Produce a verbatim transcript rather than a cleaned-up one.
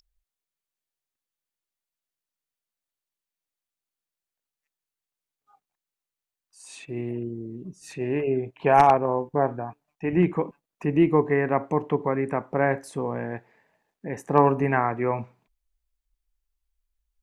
Sì, sì, chiaro. Guarda, ti dico, ti dico che il rapporto qualità-prezzo è, è straordinario.